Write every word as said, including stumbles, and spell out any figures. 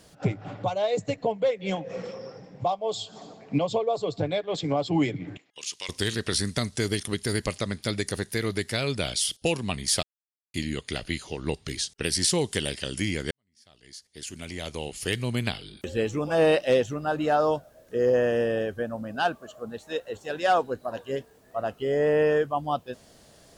Para este convenio vamos no solo a sostenerlo, sino a subirlo. Por su parte, el representante del Comité Departamental de Cafeteros de Caldas por Manizales, Gilio Clavijo López, precisó que la alcaldía de Manizales es un aliado fenomenal. Es un, es un aliado eh, fenomenal, pues con este, este aliado, pues para qué, para qué vamos a tener